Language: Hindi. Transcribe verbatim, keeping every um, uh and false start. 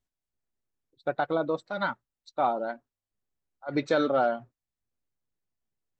उसका टकला दोस्त था ना, उसका आ रहा है, अभी चल रहा है।